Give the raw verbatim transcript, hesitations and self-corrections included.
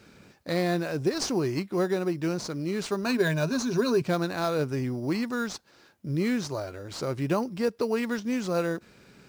And this week, we're going to be doing some news from Mayberry. Now, this is really coming out of the Weavers newsletter. So if you don't get the Weavers newsletter,